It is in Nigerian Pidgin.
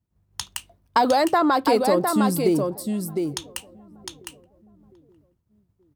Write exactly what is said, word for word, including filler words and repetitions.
I go enter market on Tuesday.